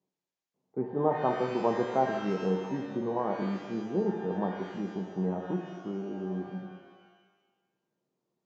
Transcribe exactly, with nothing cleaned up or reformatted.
То есть у нас там как бы в Агакарде э, Крис Бенуа и Крис Джеймс, мать и Крис, в общем, а тут э,